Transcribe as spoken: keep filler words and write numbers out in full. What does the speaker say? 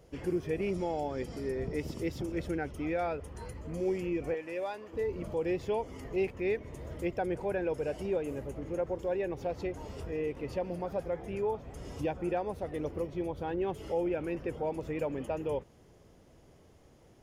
El crucerismo este, es, es, es una actividad muy relevante y por eso es que esta mejora en la operativa y en la infraestructura portuaria nos hace eh, que seamos más atractivos y aspiramos a que en los próximos años obviamente podamos seguir aumentando